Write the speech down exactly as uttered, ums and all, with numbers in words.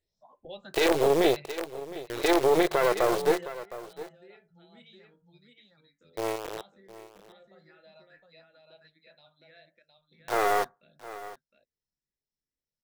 देवभूमि देवभूमि क्या बता उसने हाँ